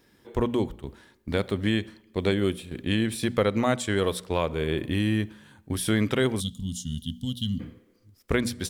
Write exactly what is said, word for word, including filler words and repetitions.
продукту, де тобі подають і всі передматчеві розклади, і усю інтригу закручують, і потім, в принципі,